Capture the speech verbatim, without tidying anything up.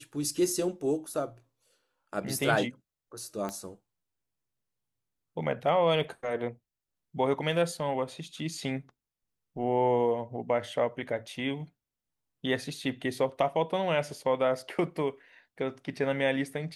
tipo, esquecer um pouco, sabe? Abstrair Entendi. a situação. Pô, mas da hora, cara. Boa recomendação, vou assistir sim. Vou, vou baixar o aplicativo e assistir, porque só tá faltando essa, só das que eu tô, que eu que tinha na minha lista